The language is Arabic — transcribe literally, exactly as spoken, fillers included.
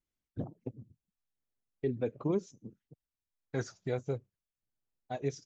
البكوس. اسكت يا اسطى. اسكت.